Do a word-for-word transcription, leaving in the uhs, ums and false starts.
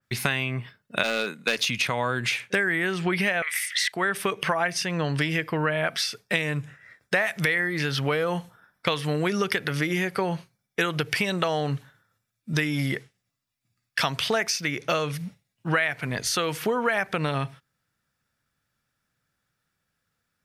everything uh, that you charge? There is. We have square foot pricing on vehicle wraps, and that varies as well, because when we look at the vehicle, it'll depend on the complexity of wrapping it. So if we're wrapping a